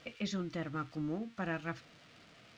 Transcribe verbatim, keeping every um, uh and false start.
és un terme comú per a referir